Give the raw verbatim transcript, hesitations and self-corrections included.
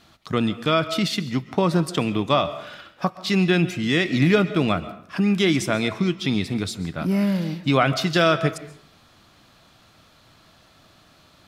그러니까 칠십육 퍼센트 정도가 확진된 뒤에 일 년 동안 한 개 이상의 후유증이 생겼습니다. 예. 이 완치자 백